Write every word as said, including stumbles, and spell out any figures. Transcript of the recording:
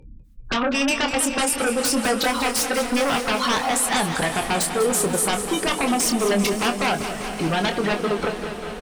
Tahun ini kapasitas produksi baja hot strip mill atau H S M kereta pasti sebesar tiga koma sembilan juta ton, di mana tiga puluh persen